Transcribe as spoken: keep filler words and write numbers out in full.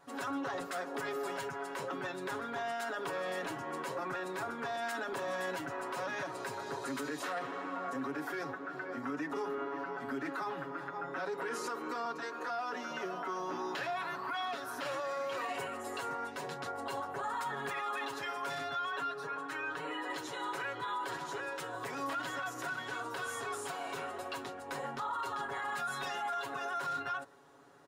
I'm life, I pray for you. Amen, amen, amen. Amen, amen, amen. Oh yeah. You go to try, you go to feel, you go to go, you go to come. Now the grace of God, they carry you go. Let the grace of God be with you in all that you do. Be with you in all that you do. You will sustain, you will sustain. All that